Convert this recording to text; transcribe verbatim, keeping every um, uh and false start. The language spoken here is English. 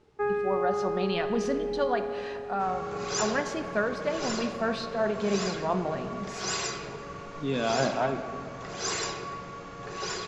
before WrestleMania. It wasn't until like, um, I want to say Thursday when we first started getting the rumblings. Yeah, I... I...